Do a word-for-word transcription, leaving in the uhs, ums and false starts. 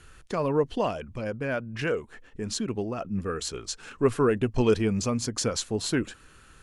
Calla replied by a bad joke in suitable Latin verses, referring to Politian's unsuccessful suit.